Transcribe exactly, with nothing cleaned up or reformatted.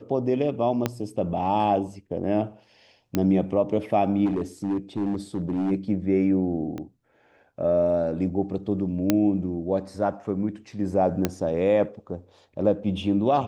poder levar uma cesta básica, né? Na minha própria família, assim, eu tinha uma sobrinha que veio, ah, ligou para todo mundo, o WhatsApp foi muito utilizado nessa época, ela pedindo